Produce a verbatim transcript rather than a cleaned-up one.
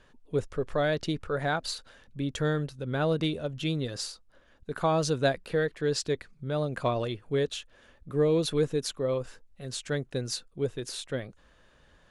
with propriety perhaps, be termed the malady of genius, the cause of that characteristic melancholy which grows with its growth and strengthens with its strength.